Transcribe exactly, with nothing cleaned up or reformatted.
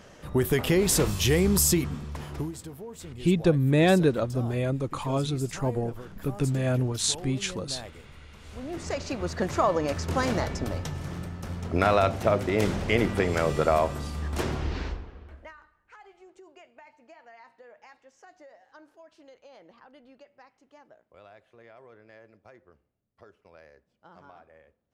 With the case of James Seaton, who is divorcing his He demanded of the man the cause of the trouble, but the man was speechless. When you say she was controlling, explain that to me. I'm not allowed to talk to any, any females at all. Now, how did you two get back together after, after such an unfortunate end? How did you get back together? Well, actually, I wrote an ad in the paper, personal ads, uh-huh. I might add.